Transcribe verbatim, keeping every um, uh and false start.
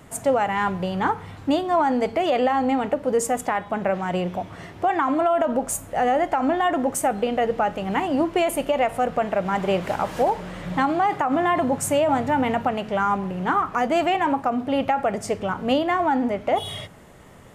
First வரேன் அப்படின்னா நீங்கள் வந்துட்டு எல்லாமே வந்துட்டு புதுசாக ஸ்டார்ட் பண்ணுற மாதிரி இருக்கும். இப்போ நம்மளோட புக்ஸ் அதாவது தமிழ்நாடு புக்ஸ் அப்படின்றது பார்த்திங்கன்னா யூபிஎஸ்சிக்கே ரெஃபர் பண்ணுற மாதிரி இருக்குது. அப்போது நம்ம தமிழ்நாடு புக்ஸையே வந்துட்டு நம்ம என்ன பண்ணிக்கலாம் அப்படின்னா அதுவே நம்ம கம்ப்ளீட்டாக படிச்சுக்கலாம். மெயினாக வந்துட்டு